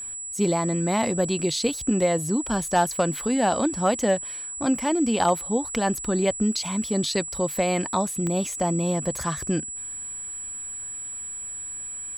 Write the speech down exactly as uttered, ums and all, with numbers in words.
Sie lernen mehr über die Geschichten der Superstars von früher und heute und können die auf Hochglanz polierten Championship-Trophäen aus nächster Nähe betrachten.